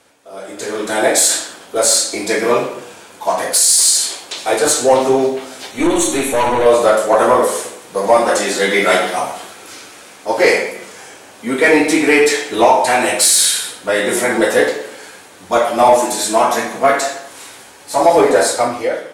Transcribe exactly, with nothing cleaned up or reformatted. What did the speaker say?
uh, integral tan x plus integral cot x. I just want to use the formulas that whatever the one that is ready right now. Okay, you can integrate log tan x by a different method, but now it is not required. Somehow it has come here.